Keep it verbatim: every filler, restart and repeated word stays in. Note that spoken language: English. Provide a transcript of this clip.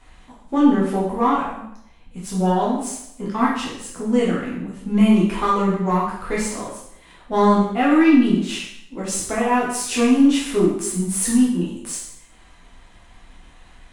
wonderful grotto, its walls and arches glittering with many-colored rock crystals, while in every niche were spread out strange fruits and sweetmeats.